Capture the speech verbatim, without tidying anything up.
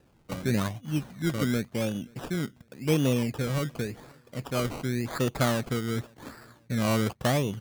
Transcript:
you know, you, you can make them, they made it into a hug face. It's obviously so talented with, you know, all this problem.